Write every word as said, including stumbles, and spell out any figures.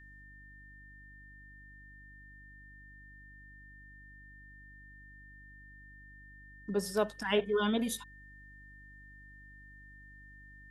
بالظبط، عادي واعملي.